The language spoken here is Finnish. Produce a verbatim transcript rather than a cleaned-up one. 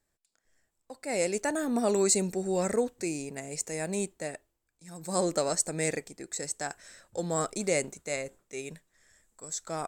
Okei, eli tänään mä haluaisin puhua rutiineista ja niiden ihan valtavasta merkityksestä omaan identiteettiin, koska